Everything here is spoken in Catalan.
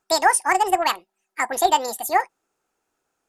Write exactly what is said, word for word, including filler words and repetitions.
Té dos òrgans de govern, el Consell d'Administració